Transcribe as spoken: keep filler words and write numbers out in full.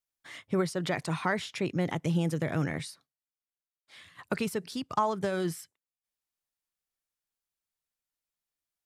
who were subject to harsh treatment at the hands of their owners. Okay, so keep all of those